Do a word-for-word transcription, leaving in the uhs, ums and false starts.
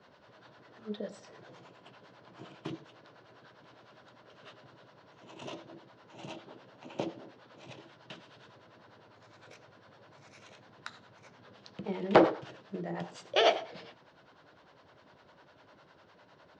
just and that's it.